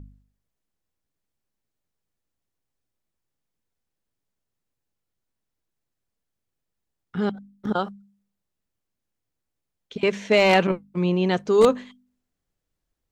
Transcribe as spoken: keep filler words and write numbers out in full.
Aham. Que ferro, menina, tu.